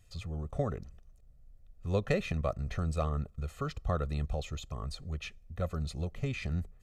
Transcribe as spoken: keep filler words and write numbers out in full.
were recorded. The location button turns on the first part of the impulse response, which governs location